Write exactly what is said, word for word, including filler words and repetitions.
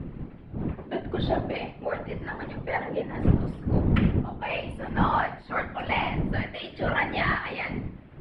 Ba't ko siya, be? Worth it naman yung perang ginastos ko. Okay, sunod. Short ulit. So, ito yung tsura niya. Ayan.